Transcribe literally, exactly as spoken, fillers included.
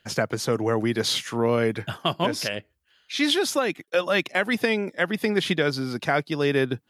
last episode where we destroyed. Oh, okay. This. She's just like like everything. Everything that she does is a calculated